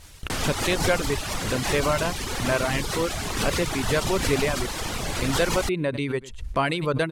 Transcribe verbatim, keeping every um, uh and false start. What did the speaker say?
ਛੱਤੀਸਗੜ੍ਹ ਵਿੱਚ ਦੰਤੇਵਾੜਾ, ਨਾਰਾਇਣਪੁਰ ਅਤੇ ਬੀਜਾਪੁਰ ਜ਼ਿਲ੍ਹਿਆਂ ਵਿੱਚ ਇੰਦਰਵਤੀ ਨਦੀ ਵਿੱਚ ਪਾਣੀ ਵਧਣ